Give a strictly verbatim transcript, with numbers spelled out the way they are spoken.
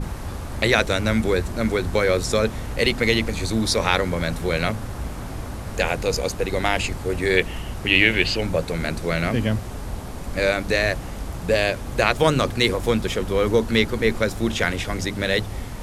Egyáltalán nem volt, nem volt baj azzal. Erik meg egyébként is az U huszonháromba ment volna. Tehát az, az pedig a másik, hogy, hogy a jövő szombaton ment volna. Igen. De, de, de hát vannak néha fontosabb dolgok, még, még ha ez furcsán is hangzik, mert egy,